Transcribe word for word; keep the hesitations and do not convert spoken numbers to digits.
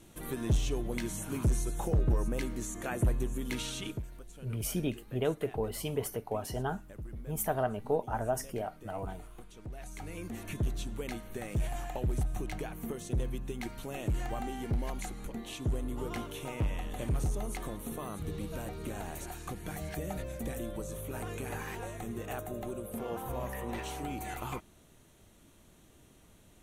Feeling sure when your sleeves is a cold word. Many disguise like they're really sheep. Bizirik irauteko ezinbestekoa zena Instagrameko argazkia da orain.